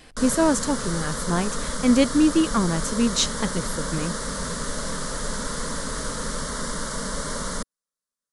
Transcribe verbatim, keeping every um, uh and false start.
He saw us talking last night, and did me the honor to be jealous of me.